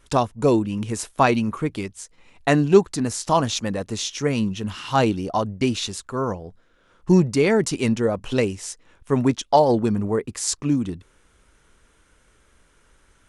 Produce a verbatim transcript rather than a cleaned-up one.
stopped goading his fighting crickets and looked in astonishment at the strange and highly audacious girl, who dared to enter a place from which all women were excluded.